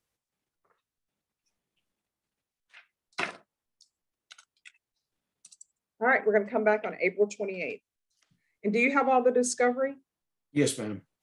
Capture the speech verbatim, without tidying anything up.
All right, we're going to come back on April twenty-eighth. And do you have all the discovery? Yes, ma'am.